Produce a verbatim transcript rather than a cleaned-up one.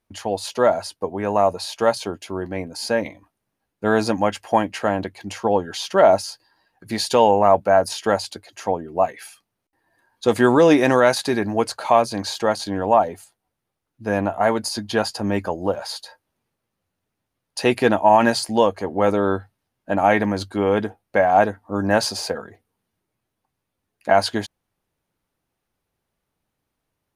control stress, but we allow the stressor to remain the same. There isn't much point trying to control your stress if you still allow bad stress to control your life. So if you're really interested in what's causing stress in your life, then I would suggest to make a list. Take an honest look at whether an item is good, bad, or necessary. Ask yourself,